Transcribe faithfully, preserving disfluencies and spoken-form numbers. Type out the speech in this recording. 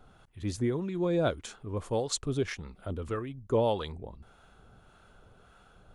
It is the only way out of a false position, and a very galling one.